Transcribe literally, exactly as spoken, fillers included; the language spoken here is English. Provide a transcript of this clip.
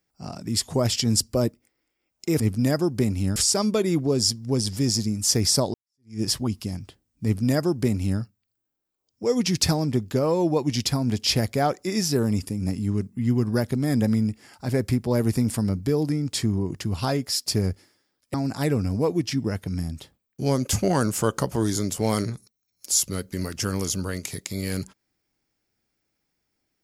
uh, these questions, but if they've never been here, if somebody was, was visiting, say, Salt Lake City this weekend, they've never been here, where would you tell them to go? What would you tell them to check out? Is there anything that you would you would recommend? I mean, I've had people, everything from a building to to hikes to, I don't know. What would you recommend? Well, I'm torn for a couple of reasons. One, this might be my journalism brain kicking in.